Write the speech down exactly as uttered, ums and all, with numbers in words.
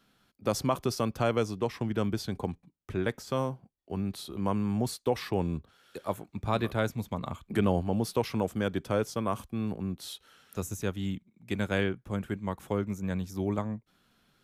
Das macht es dann teilweise doch schon wieder ein bisschen komplexer und man muss doch schon... Auf ein paar Details muss man achten. Genau, man muss doch schon auf mehr Details dann achten und... Das ist ja wie generell Point-and-Click-Folgen sind ja nicht so lang.